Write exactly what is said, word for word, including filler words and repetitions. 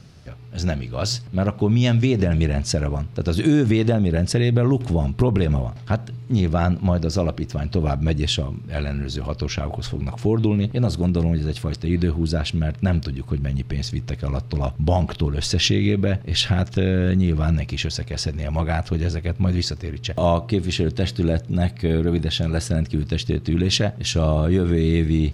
Ez nem igaz, mert akkor milyen védelmi rendszere van? Tehát az ő védelmi rendszerében luk van, probléma van. Hát nyilván majd az alapítvány tovább megy, és az ellenőrző hatóságokhoz fognak fordulni. Én azt gondolom, hogy ez egyfajta időhúzás, mert nem tudjuk, hogy mennyi pénzt vittek el attól a banktól összességébe, és hát e, nyilván neki is össze kell szednie magát, hogy ezeket majd visszatérítse. A képviselőtestületnek rövidesen lesz rendkívül testületi ülése, és a jövő évi